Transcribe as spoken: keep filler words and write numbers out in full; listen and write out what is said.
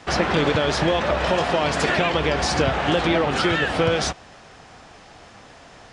Particularly with those World Cup qualifiers to come against uh, Libya on June the first.